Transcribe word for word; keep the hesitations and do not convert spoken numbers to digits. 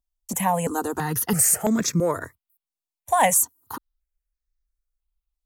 Italian leather bags, and so much more. Plus,